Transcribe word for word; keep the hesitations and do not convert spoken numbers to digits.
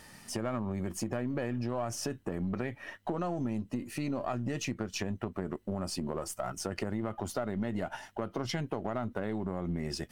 si avranno all'università in Belgio a settembre, con aumenti fino al dieci per cento per una singola stanza, che arriva a costare in media quattrocentoquaranta euro al mese.